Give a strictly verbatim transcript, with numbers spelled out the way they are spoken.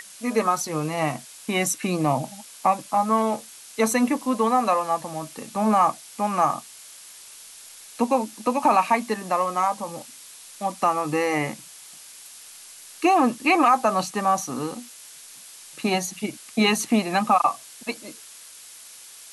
出てますよね。ピーエスピー の。あ、あの、いや、選曲どうなんだろうなと思って。どんな、どんな、どこ、どこから入ってるんだろうなと思思ったので、ゲーム、ゲームあったの知ってます？ ピーエスピー、ピーエスピー でなんか、で